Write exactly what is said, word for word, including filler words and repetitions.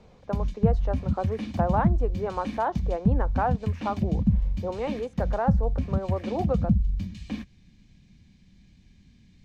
Потому что я сейчас нахожусь в Таиланде, где массажки, они на каждом шагу. И у меня есть как раз опыт моего друга,